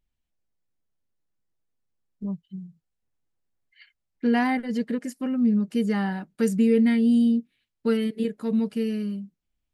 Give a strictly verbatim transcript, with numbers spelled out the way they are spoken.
Ok. Claro, yo creo que es por lo mismo que ya pues viven ahí, pueden ir como que